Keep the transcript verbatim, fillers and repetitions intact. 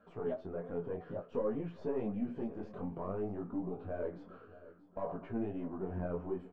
rates yep. and that kind of thing. Yep. So are you saying you think this combine your Google Tags opportunity we're going to have with